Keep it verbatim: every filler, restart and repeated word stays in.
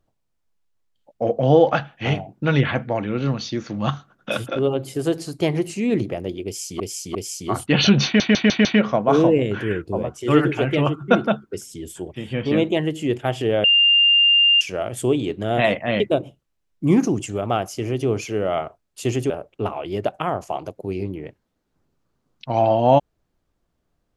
哦哦，哎哎，哦，那里还保留了这种习俗吗？这个其实是电视剧里边的一个习习啊，俗。电视剧，好吧好吧对对对，好吧，都其实就是是传说。电视剧的一个习俗，行行行，因为电视剧它是。所以呢，哎哎，这个女主角嘛，其实就是其实就是老爷的二房的闺女。哦